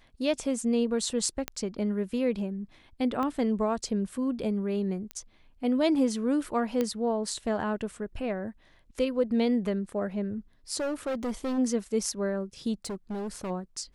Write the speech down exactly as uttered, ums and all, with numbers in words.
Yet his neighbors respected and revered him, and often brought him food and raiment. And when his roof or his walls fell out of repair, they would mend them for him. So for the things of this world he took no thought.